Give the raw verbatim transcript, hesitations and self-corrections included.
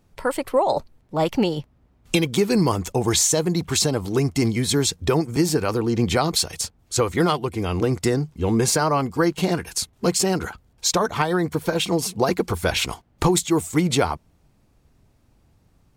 Perfect role. Like me. In a given month, over seventy percent of LinkedIn users don't visit other leading job sites. So if you're not looking on LinkedIn, you'll miss out on great candidates like Sandra. Start hiring professionals like a professional. Post your free job.